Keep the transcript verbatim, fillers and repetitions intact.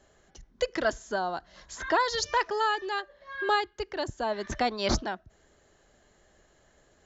Ты красава. Скажешь так, ладно? Мать, ты красавец, конечно.